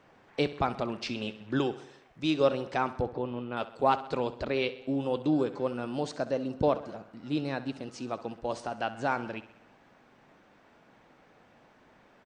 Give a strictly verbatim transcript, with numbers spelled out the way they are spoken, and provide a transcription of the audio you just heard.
e pantaloncini blu. Vigor in campo con un quattro tre uno due con Moscatelli in porta, linea difensiva composta da Zandri,